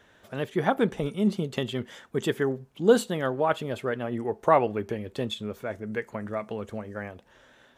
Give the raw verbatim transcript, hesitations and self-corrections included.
And if you have been paying any attention, which if you're listening or watching us right now, you are probably paying attention to the fact that Bitcoin dropped below twenty grand.